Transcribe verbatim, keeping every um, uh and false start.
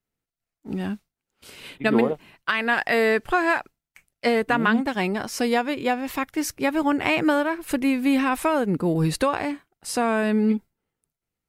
Ja. Nå, men Ejner, øh, prøv at høre. Øh, der er mm. mange, der ringer, så jeg vil, jeg vil faktisk jeg vil runde af med dig, fordi vi har fået en god historie. Så øhm,